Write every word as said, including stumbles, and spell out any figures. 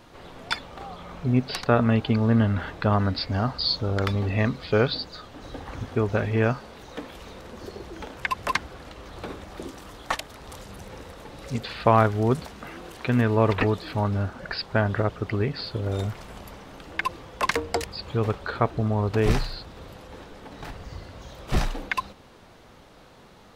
We need to start making linen garments now, so we need hemp first. Build that here. Need five wood. Gonna need a lot of wood if I want to expand rapidly, so let's build a couple more of these.